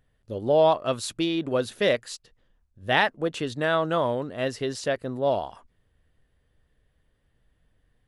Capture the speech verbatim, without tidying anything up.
The law of speed was fixed, that which is now known as his second law.